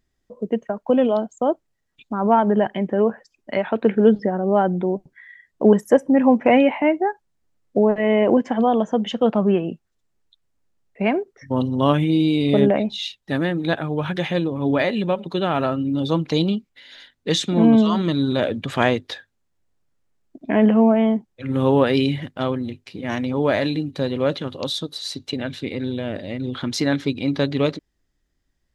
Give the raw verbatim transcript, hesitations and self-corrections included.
وتدفع كل الاقساط مع بعض. لا، انت روح آه، حط الفلوس دي على بعض و... واستثمرهم في اي حاجة و... وادفع بقى الاقساط بشكل طبيعي. فهمت والله ولا ايه؟ ماشي تمام. لا هو حاجة حلوة، هو قال لي برضه كده على نظام تاني اسمه امم. نظام ال- الدفعات. اللي هو ايه؟ اللي هو ايه اقول لك، يعني هو قال لي انت دلوقتي هتقسط الستين الف ال الخمسين الف جنيه انت دلوقتي